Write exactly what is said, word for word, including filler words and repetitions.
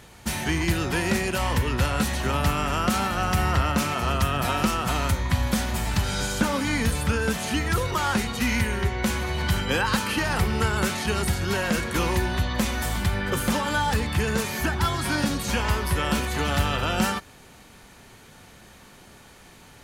Feel it all I try. So here's the deal, my dear, I cannot just let go. For like a thousand times I've tried.